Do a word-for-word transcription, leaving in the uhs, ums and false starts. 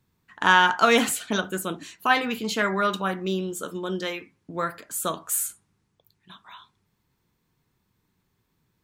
Uh, oh yes, I love this one. Finally, we can share worldwide memes of Monday work sucks.